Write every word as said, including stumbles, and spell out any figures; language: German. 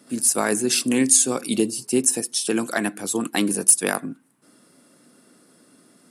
beispielsweise schnell zur Identitätsfeststellung einer Person eingesetzt werden.